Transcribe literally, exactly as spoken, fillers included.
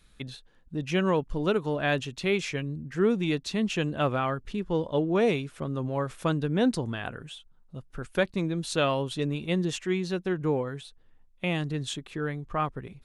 The general political agitation drew the attention of our people away from the more fundamental matters of perfecting themselves in the industries at their doors and in securing property.